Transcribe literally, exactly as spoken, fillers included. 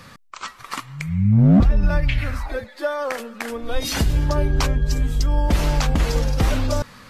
I like this, the job, you like my